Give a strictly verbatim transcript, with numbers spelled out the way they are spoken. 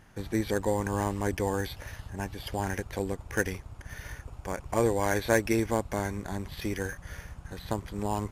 as these are going around my doors, and I just wanted it to look pretty. But otherwise, I gave up on, on cedar as something long